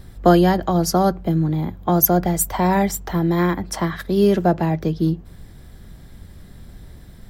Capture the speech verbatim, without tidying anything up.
باید آزاد بمونه، آزاد از ترس، طمع، تحقیر و بردگی.